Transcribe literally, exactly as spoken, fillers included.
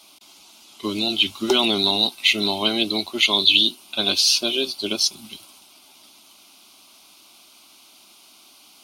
Au nom du Gouvernement, je m'en remets donc aujourd'hui à la sagesse de l'Assemblée.